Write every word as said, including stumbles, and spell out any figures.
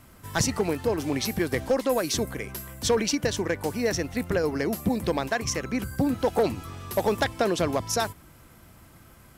así como en todos los municipios de Córdoba y Sucre. Solicita sus recogidas en w w w punto mandar y servir punto com o contáctanos al WhatsApp